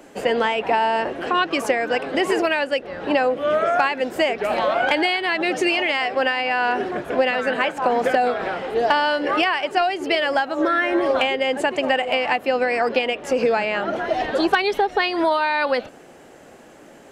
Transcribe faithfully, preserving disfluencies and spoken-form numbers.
And like uh, CompuServe, like this is when I was like, you know, five and six, and then I moved to the internet when I uh, when I was in high school. So um, yeah, it's always been a love of mine, and, and something that I feel very organic to who I am. Do you find yourself playing more with